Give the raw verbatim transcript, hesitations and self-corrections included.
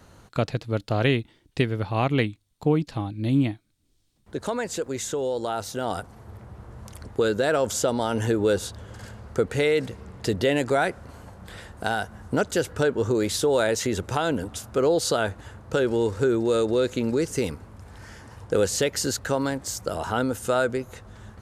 ਕਥਿਤ ਵਰਤਾਰੇ ਤੇ ਵਿਵਹਾਰ ਲਈ ਕੋਈ ਥਾਂ ਨਹੀਂ ਹੈ। The comments that we saw last night were that of someone who was prepared to denigrate uh, not just people who he saw as his opponents, but also people who were working with him. There were sexist comments, they were homophobic,